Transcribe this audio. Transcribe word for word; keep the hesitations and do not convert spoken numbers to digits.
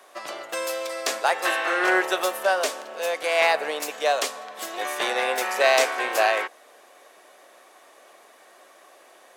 Like those birds of a feather, they're gathering together and feeling exactly like